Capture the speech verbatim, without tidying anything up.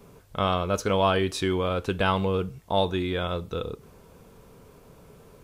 Uh, that's going to allow you to uh, to download all the uh, the